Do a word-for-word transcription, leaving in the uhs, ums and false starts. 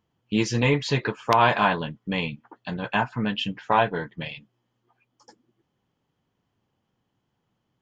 He is the namesake of Frye Island, Maine, and the aforementioned Fryeburg, Maine.